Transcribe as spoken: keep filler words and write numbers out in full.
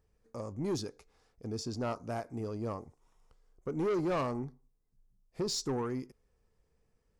of music. And this is not that Neil Young. But Neil Young, his story